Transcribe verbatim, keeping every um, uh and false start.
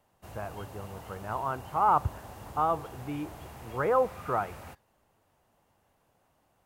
that we're dealing with right now, on top of the rail strike